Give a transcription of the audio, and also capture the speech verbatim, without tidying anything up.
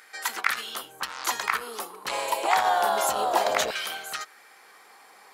To the beat, to the groove. Let me see you.